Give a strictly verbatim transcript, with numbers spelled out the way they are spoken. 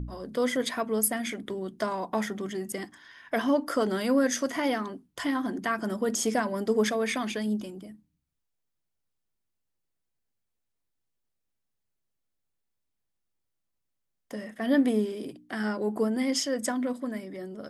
哦，都是差不多三十度到二十度之间。然后可能因为出太阳，太阳很大，可能会体感温度会稍微上升一点点。对，反正比啊、我国内是江浙沪那一边的，